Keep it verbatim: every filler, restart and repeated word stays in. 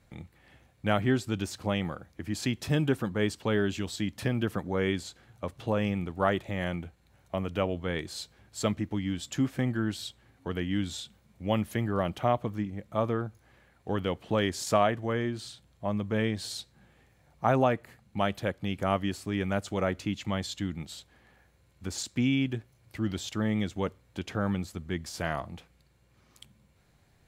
Now here's the disclaimer. If you see ten different bass players, you'll see ten different ways of playing the right hand on the double bass. Some people use two fingers, or they use one finger on top of the other, or they'll play sideways on the bass. I like my technique, obviously, and that's what I teach my students. The speed through the string is what determines the big sound.